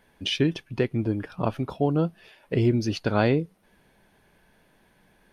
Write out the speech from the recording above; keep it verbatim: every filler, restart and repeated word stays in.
Schild bedeckenden Grafenkrone erheben sich drei